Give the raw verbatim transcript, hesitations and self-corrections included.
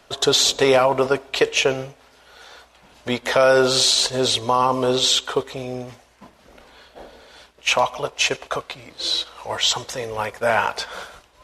to stay out of the kitchen because his mom is cooking chocolate chip cookies or something like that.